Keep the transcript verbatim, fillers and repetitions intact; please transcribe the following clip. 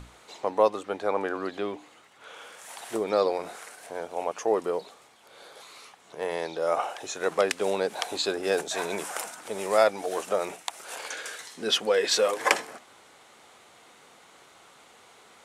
My brother's been telling me to redo do another one uh, on my Troy-Bilt, and uh, he said everybody's doing it. He said he hasn't seen any any riding boards done this way, so